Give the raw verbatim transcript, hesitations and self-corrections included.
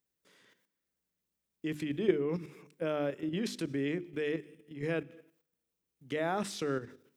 If you do, uh, it used to be that you had gas or